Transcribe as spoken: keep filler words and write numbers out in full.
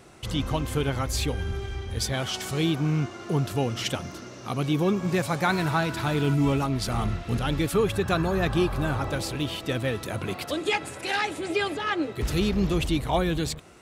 Die Konföderation. Es herrscht Frieden und Wohlstand. Aber die Wunden der Vergangenheit heilen nur langsam. Und ein gefürchteter neuer Gegner hat das Licht der Welt erblickt. Und jetzt greifen sie uns an! Getrieben durch die Gräuel des